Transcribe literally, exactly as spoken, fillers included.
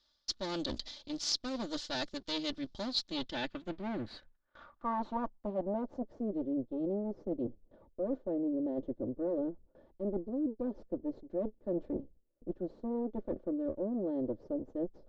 despondent, in spite of the fact that they had repulsed the attack of the Blues. For as yet they had not succeeded in gaining the city, or finding the magic umbrella, and the blue dusk of this dread country, which was so different from their own land of sunsets,